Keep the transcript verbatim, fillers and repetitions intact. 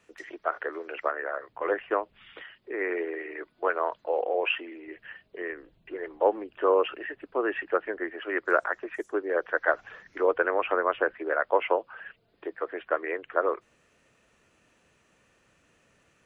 anticipan que el lunes van a ir al colegio, eh, bueno, o, o si eh, tienen vómitos, ese tipo de situación que dices, oye, pero ¿a qué se puede achacar? Y luego tenemos además el ciberacoso, que entonces también, claro,